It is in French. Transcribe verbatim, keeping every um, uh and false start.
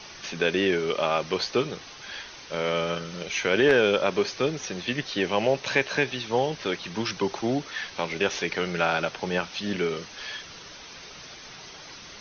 c'est d'aller euh, à Boston. Euh, je suis allé euh, à Boston, c'est une ville qui est vraiment très très vivante, euh, qui bouge beaucoup. Enfin, je veux dire, c'est quand même la, la première ville... Euh,